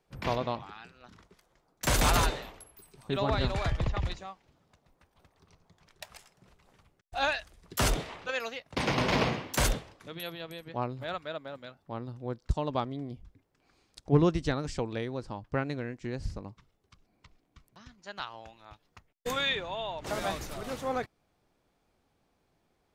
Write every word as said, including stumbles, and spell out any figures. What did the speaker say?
倒了倒了。完了，打哪里？一楼外一楼外，没枪没枪。哎，那边楼梯。牛逼牛逼牛逼牛逼！完了，没了没了没了没了。完了，我掏了把 mini， 我落地捡了个手雷，我操！不然那个人直接死了。啊，你在哪红啊？哎呦，看到没？我就说了。